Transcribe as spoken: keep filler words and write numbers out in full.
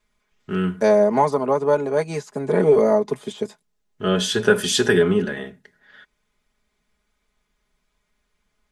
امم. آه معظم الوقت بقى اللي باجي اسكندرية بيبقى على طول في الشتاء. الشتاء، في الشتاء جميلة يعني.